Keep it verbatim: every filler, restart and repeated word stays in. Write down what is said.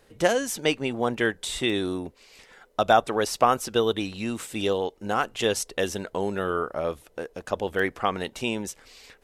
It does make me wonder, too, about the responsibility you feel, not just as an owner of a couple of very prominent teams,